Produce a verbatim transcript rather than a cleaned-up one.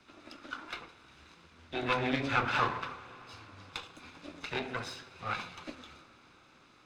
You need to have help. Okay, yes, all right.